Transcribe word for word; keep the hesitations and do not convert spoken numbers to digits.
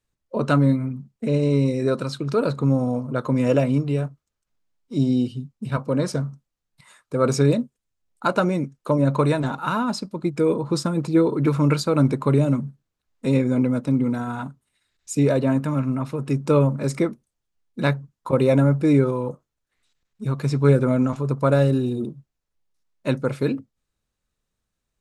O también eh, de otras culturas, como la comida de la India y, y japonesa. ¿Te parece bien? Ah, también comida coreana. Ah, hace poquito, justamente yo, yo fui a un restaurante coreano eh, donde me atendió una... Sí, allá me tomaron una fotito. Es que la coreana me pidió, dijo que si podía tomar una foto para el, el perfil.